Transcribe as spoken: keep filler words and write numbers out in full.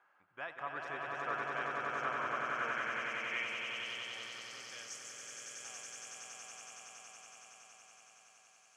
That conversation started back in the summer when the building